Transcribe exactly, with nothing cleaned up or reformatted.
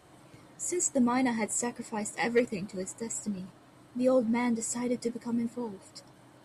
Since the miner had sacrificed everything to his destiny, the old man decided to become involved.